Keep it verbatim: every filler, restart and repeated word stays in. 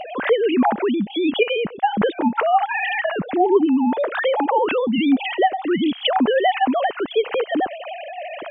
résolument politique et l'état de son corps pour nous montrer encore aujourd'hui la position de la femme dans la société.